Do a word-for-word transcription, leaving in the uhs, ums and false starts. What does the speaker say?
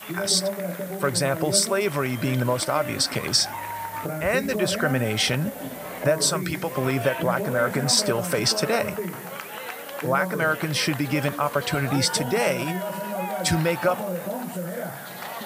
past. For example, slavery being the most obvious case, and the discrimination that some people believe that Black Americans still face today. Black Americans should be given opportunities today to make up